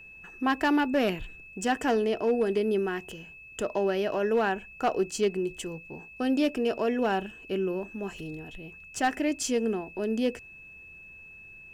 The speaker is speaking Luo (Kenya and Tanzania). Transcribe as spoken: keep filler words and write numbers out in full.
Maka maber, Jakal ne owuonde ni make to oweye olwar ka ochiegni chopo. Ondiek ne olwar e lo mohinyore. Chakre chieng'no, Ondiek